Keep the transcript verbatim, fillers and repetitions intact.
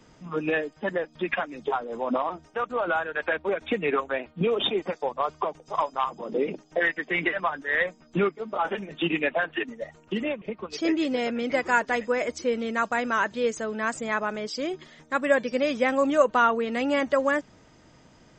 လည်းဆက်လက်ပြစ်ခတ်နေကြတယ်ပေါ့နော်တောက်တော့လာတော့တိုက်ပွဲဖြစ်နေတော့ပဲမြို့အရှိဆက်ပေါ့နော်ကောက်အောင်သားပေါ့လေအဲဒီတင်ထဲမှာလည်းမြို့တွင်းပါတဲ့ကြီးတွေနဲ့တန်းဖြစ်နေတယ်ဒီနေ့ချင်းပြည်နယ်မင်းတပ်ကတိုက်ပွဲအခြေအနေနောက်ပိုင်းမှာအပြည့်အစုံနားဆင်ရပါမယ်ရှင်နောက်ပြီးတော့ဒီကနေ့ရန်ကုန်မြို့အပါအဝင်နိုင်ငံတော်ဝန်